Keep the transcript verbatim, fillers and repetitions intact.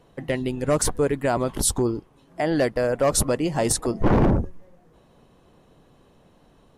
Attending Roxbury Grammar School and later Roxbury High School.